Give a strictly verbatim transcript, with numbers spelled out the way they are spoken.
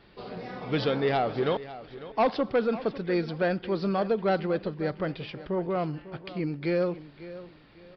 vision they have, you know. Also present for today's event was another graduate of the apprenticeship program, Akeem Gill.